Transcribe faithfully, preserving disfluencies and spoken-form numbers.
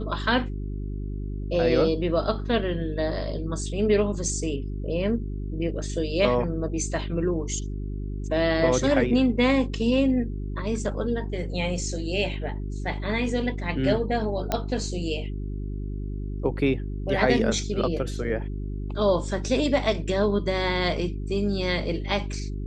بيبقى حر. ايوه. آه، بيبقى اكتر ال- المصريين بيروحوا في الصيف، فاهم؟ بيبقى السياح اه. ما بيستحملوش. اه دي فشهر حقيقة. اتنين ده كان، عايزه اقول لك يعني السياح بقى، فانا عايزه اقول لك على امم. الجوده هو الاكتر سياح، اوكي دي والعدد حقيقة، مش الاكتر كبير. سياح. اه، فتلاقي بقى الجودة، الدنيا، الأكل.